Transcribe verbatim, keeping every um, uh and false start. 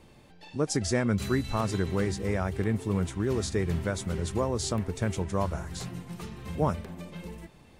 Let's examine three positive ways A I could influence real estate investment as well as some potential drawbacks. one.